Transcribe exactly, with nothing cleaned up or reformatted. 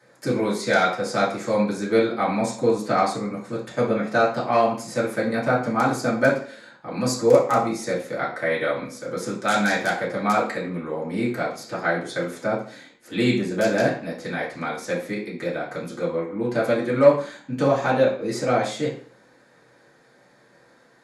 روسيا تساتيفون بزبل أم موسكو تأثر نخفت حب محتاج تقاوم تسلفنياتات تمال سنبت أم موسكو عبي سلف أكايدهم بسلطان نايتا كتمال كلم الرومي كاستخايلو سلفتات فلي بزبلة نتناي تمال سلفي إقدا كمز قبر لو تفلد الله انتو حدا إسراء الشيء